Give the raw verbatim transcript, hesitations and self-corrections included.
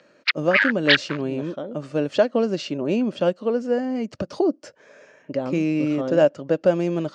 עברתי מלא שינויים, אבל אפשר לקרוא לזה שינויים, אפשר לקרוא לזה התפתחות. גם, כי, נכון. אתה יודעת, הרבה פעמים אנחנו